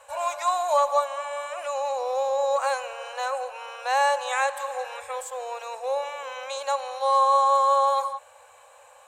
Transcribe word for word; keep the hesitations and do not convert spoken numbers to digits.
اخرجوا وظنوا أنهم مانعتهم حصونهم من الله